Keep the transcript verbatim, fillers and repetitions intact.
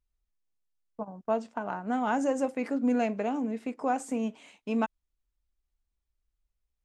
Bom, pode falar. Não, às vezes eu fico me lembrando e fico assim,